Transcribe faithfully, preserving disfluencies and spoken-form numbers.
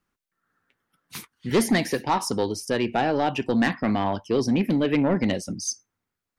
This makes it possible to study biological macromolecules and even living organisms.